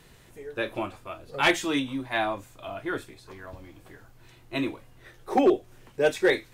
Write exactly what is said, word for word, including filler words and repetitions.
Fear. That quantifies. Okay. Actually, you have uh, Hero's Feast, so you're all immune to fear. Anyway, cool. That's great.